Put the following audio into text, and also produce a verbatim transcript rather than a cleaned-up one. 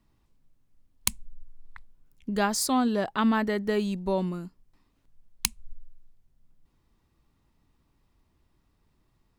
Gasɔ le amadede yibɔ me.